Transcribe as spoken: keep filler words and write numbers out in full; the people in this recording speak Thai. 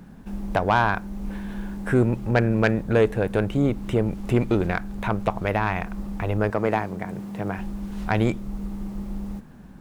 แต่ว่าคือมันมันเลยเถิดจนที่ทีมทีมอื่นอะทำต่อไม่ได้อะอันนี้มันก็ไม่ได้เหมือนกันใช่ไหมอันนี้